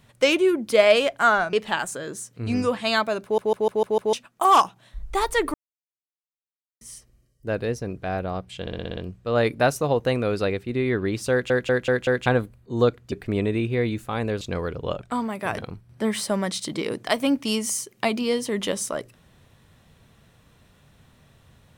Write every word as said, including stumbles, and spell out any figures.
They do day um day passes. Mm-hmm. You can go hang out by the pool, pool, pool, pool, pool, pool. Oh, that's a great. That isn't bad option. But like that's the whole thing though, is like if you do your research, search, search, search, search, kind of look the community here, you find there's nowhere to look. Oh my god. You know? There's so much to do. I think these ideas are just like